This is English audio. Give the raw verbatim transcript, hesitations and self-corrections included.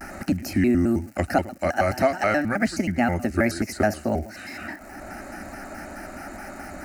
into a couple. Uh, uh, talk, I remember sitting down with a very successful